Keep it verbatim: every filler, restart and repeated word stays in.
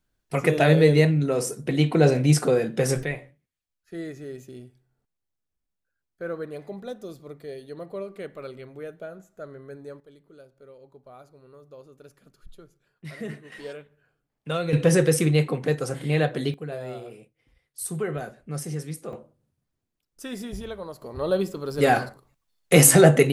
Porque también Sí, vendían las películas en disco del P S P. sí, sí, sí. Pero venían completos, porque yo me acuerdo que para el Game Boy Advance también vendían películas, pero ocupabas como unos dos o tres cartuchos para que cupieran. No, en el P S P sí venía completo, o sea, tenía la película Ya. de Superbad, no sé si has visto. Sí, sí, sí la conozco. No la he visto, pero sí la Ya, conozco. esa la tenía.